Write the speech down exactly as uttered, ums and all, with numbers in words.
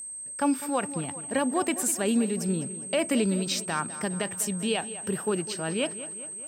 Комфортнее работать со своими людьми. Это ли не мечта, когда к тебе приходит человек